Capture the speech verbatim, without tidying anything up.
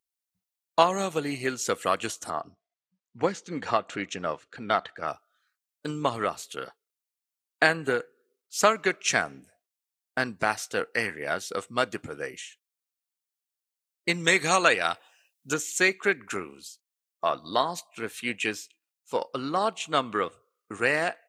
Aravalli Hills of Rajasthan, Western Ghat region of Karnataka and Maharashtra, and the Sargat-Chand and Bastar areas of Madhya Pradesh. In Meghalaya, the sacred groves are last refuges for a large number of rare